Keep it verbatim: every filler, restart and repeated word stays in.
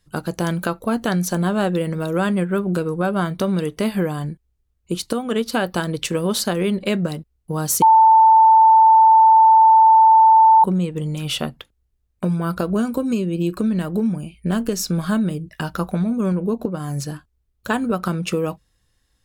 akatandika kukwatanisa n'ababaire nibarwanirira obugabe bw'abantu omuri Tehran, ekitongore kyatandikirweho Sarin Ebad owa enkumi ibiri n'eshatu. Omu mwaka gw'enkumi ibiri ikumi na gumwe, Nages Mohammed akakoma omurundi gw'okubanza kandi bakamukyura